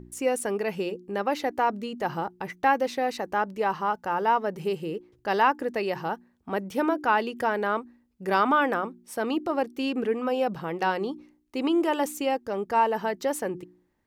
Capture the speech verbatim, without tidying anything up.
स्य सङ्ग्रहे नवशताब्दीतः अष्टादश शताब्द्याः कालावधेः कलाकृतयः, मध्यमकालिकानां ग्रामाणां समीपवर्ति मृण्मय भाण्डानि, तिमिङ्गलस्य कङ्कालः च सन्ति।